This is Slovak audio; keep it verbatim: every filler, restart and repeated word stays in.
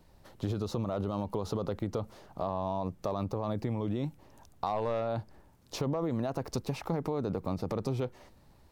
Čiže to som rád, že mám okolo seba takýto uh, talentovaný tým ľudí. Ale čo baví mňa, tak to ťažko aj povedať dokonca, pretože